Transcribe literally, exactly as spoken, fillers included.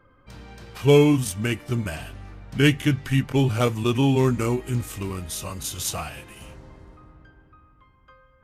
Clothes make the man. Naked people have little or no influence on society.